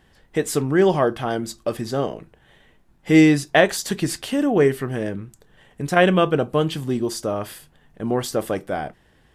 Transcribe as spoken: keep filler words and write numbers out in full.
hit some real hard times of his own. His ex took his kid away from him and tied him up in a bunch of legal stuff and more stuff like that.